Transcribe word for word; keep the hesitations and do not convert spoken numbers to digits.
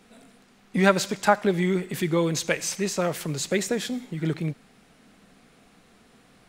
You have a spectacular view if you go in space. These are from the space station. You can look in